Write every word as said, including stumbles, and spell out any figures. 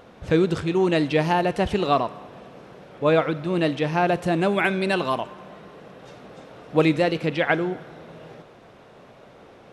فيدخلون الجهالة في الغرض ويعدون الجهالة نوعا من الغرض، ولذلك جعلوا